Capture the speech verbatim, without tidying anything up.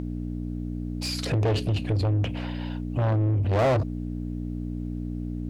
Das klingt echt nicht gesund. Ähm, ja.